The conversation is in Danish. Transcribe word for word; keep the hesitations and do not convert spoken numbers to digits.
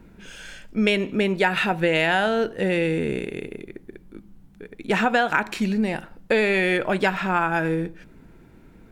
Men, men jeg har været øh, jeg har været ret kildenær, øh, og jeg har øh,